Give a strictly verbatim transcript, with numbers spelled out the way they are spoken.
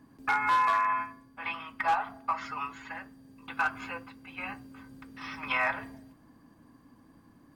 Linka osm set dvacet pět, směr